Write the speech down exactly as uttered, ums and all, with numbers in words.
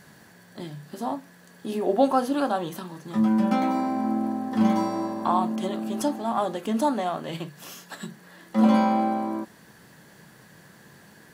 네, 그래서 이 오 번까지 소리가 나면 이상하거든요. 아, 되네, 괜찮구나. 아, 네, 괜찮네요. 네.